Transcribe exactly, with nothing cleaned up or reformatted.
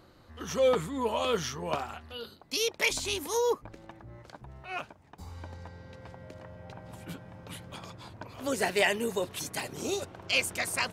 Je vous rejoins. Dépêchez-vous. Vous avez un nouveau petit ami? Est-ce que ça